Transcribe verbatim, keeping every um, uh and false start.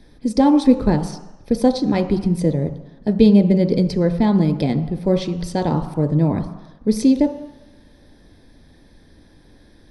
His daughter's request, for such it might be considered, of being admitted into her family again before she set off for the north, received a